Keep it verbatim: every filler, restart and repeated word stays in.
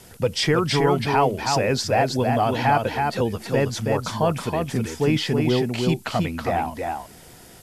But Chair but Jerome Powell, Powell says that, that will that not will happen until the Fed's more confident inflation will keep coming down. down.